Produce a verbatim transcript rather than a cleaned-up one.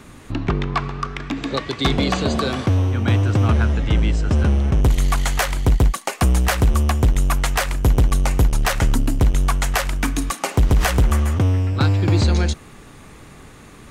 Got the D B system. Your mate does not have the D B system. Life could be so much